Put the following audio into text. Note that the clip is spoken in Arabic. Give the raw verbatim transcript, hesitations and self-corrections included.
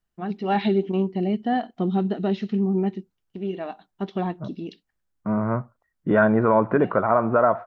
عملت واحد اتنين تلاتة. طب هبدأ بقى أشوف المهمات الكبيرة، بقى هدخل على الكبير. اها. يعني زي ما قلت لك العالم زرع